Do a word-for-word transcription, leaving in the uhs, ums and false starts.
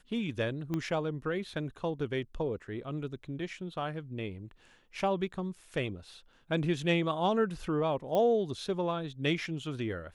He, then, who shall embrace and cultivate poetry under the conditions I have named, shall become famous, and his name honored throughout all the civilized nations of the earth.